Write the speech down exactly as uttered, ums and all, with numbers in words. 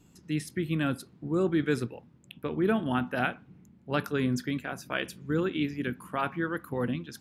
these speaking notes will be visible, but we don't want that. Luckily in Screencastify, it's really easy to crop your recording. Just